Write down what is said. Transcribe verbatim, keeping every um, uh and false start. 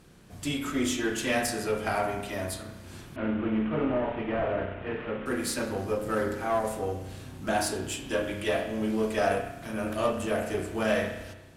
decrease your chances of having cancer. And when you put them all together, it's a pretty simple but very powerful message that we get when we look at it in an objective way.